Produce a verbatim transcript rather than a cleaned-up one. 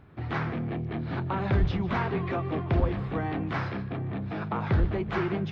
I heard you had a couple boyfriends. I heard they didn't